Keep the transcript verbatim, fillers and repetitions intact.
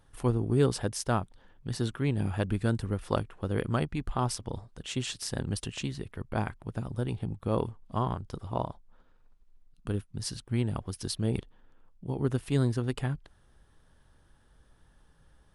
For the wheels had stopped. Missus Greenow had begun to reflect whether it might be possible that she should send Mister Cheesacre back without letting him go on to the Hall. But if Missus Greenow was dismayed, what were the feelings of the captain?